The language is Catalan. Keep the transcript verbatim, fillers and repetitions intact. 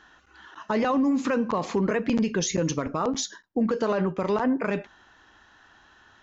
Allà on un francòfon rep indicacions verbals, un catalanoparlant rep